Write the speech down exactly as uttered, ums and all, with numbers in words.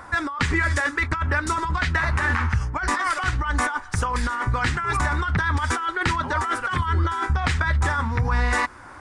Them up here then because them no more got dead then. Well, Esperanza, so now go nurse them. No time at all, we know the rest of them and not go bed them way.